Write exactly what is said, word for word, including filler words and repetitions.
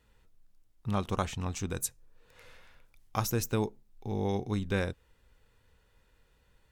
în alt oraș, în alt județ. Asta este o, o, o idee.